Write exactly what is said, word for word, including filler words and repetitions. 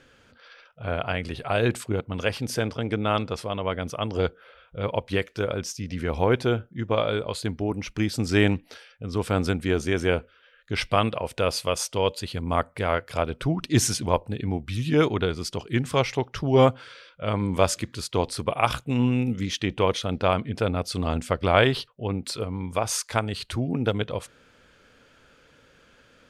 äh, eigentlich alt. Früher hat man Rechenzentren genannt. Das waren aber ganz andere äh, Objekte als die, die wir heute überall aus dem Boden sprießen sehen. Insofern sind wir sehr, sehr gespannt auf das, was dort sich im Markt ja gerade tut. Ist es überhaupt eine Immobilie oder ist es doch Infrastruktur? Ähm, was gibt es dort zu beachten? Wie steht Deutschland da im internationalen Vergleich? Und ähm, was kann ich tun, damit auf